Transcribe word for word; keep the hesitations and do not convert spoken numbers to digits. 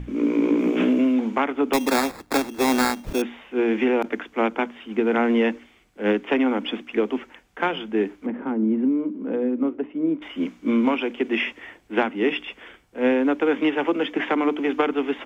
Bardzo dobra, sprawdzona przez wiele lat eksploatacji, generalnie ceniona przez pilotów. Każdy mechanizm no, z definicji może kiedyś zawieść, natomiast niezawodność tych samolotów jest bardzo wysoka.